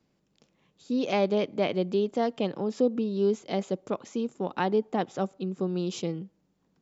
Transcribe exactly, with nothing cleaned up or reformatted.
he added that the data can also be used as a proxy for other types of information